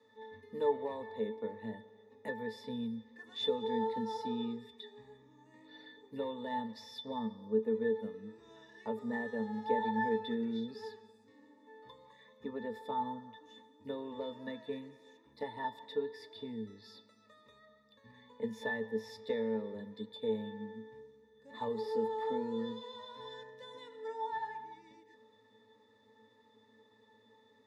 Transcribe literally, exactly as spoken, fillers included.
No wallpaper had ever seen children conceived. No lamp swung with the rhythm of Madame getting her dues. You would have found no lovemaking to have to excuse. Inside the sterile and decaying house of prude.